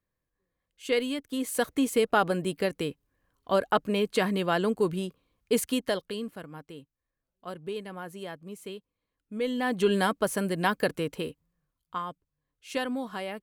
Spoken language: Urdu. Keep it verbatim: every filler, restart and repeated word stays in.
شریعت کی سختی سے پابندی کرتے اور اپنے چاہنے والوں کو بھی اس کی تلقین فرماتے اور بے نمازی آدمی سے ملنا جلنا پسند نہ کرتے تھے آپ شرم و حیا